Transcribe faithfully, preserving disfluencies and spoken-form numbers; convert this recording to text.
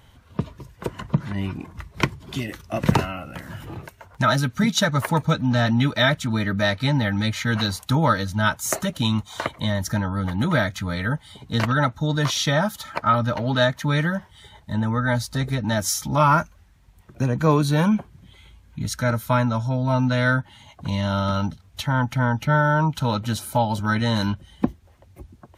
And they get it up and out of there. Now, as a pre-check before putting that new actuator back in there to make sure this door is not sticking and it's going to ruin the new actuator, is we're going to pull this shaft out of the old actuator, and then we're going to stick it in that slot that it goes in. You just got to find the hole on there and turn, turn, turn till it just falls right in.